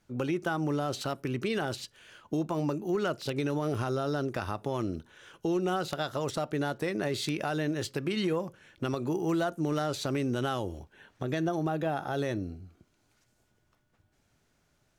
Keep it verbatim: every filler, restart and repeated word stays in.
Balita mula sa Pilipinas upang mag-ulat sa ginawang halalan kahapon. Una sa kakausapin natin ay si Allen Estebillo na mag-uulat mula sa Mindanao. Magandang umaga, Allen.